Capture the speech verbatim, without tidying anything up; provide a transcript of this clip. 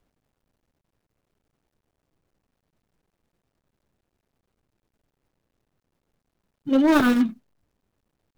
Đúng rồi.